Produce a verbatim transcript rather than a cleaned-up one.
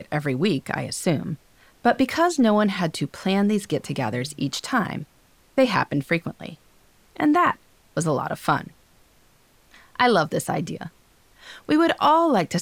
every week, I assume. But because no one had to plan these get-togethers each time, they happened frequently. And that was a lot of fun. I love this idea. We would all like to